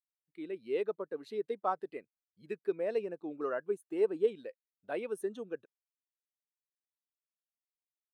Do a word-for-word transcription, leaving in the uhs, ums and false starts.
வாழ்க்கையில ஏகப்பட்ட விஷயத்தை பார்த்துட்டேன். இதுக்கு மேல எனக்கு உங்களோட அட்வைஸ் தேவையே இல்ல. தயவு செஞ்சு உங்க